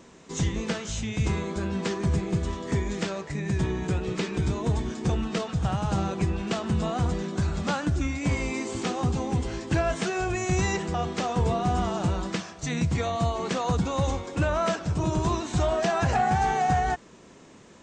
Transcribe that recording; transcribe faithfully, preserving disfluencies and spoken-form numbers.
지난 시간들이 그저 그런 일로 덤덤하게 남아 가만히 있어도 가슴이 아파와 찢겨져도 난 웃어야 해.